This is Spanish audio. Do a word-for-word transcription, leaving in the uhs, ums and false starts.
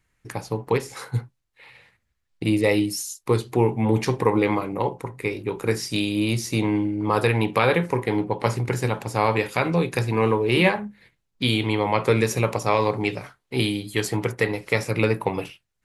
casó, pues, y de ahí, s- pues, por mucho problema, ¿no? Porque yo crecí sin madre ni padre, porque mi papá siempre se la pasaba viajando y casi no lo veía, y mi mamá todo el día se la pasaba dormida, y yo siempre tenía que hacerle de comer.